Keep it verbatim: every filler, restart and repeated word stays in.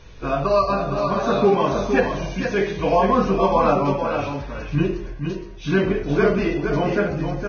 Ça commence. Je suis sec, normalement je dois avoir la vente. Mais, mais, j'ai l'impression, regardez, ils vont faire des